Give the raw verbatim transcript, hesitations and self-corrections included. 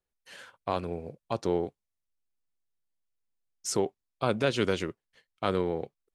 あの、あと、そう、あ、大丈夫、大丈夫。あの、